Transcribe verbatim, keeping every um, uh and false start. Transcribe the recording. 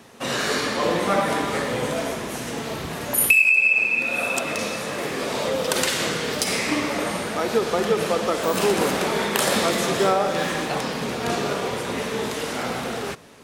Пойдет, пойдет, Спартак, попробуем от себя.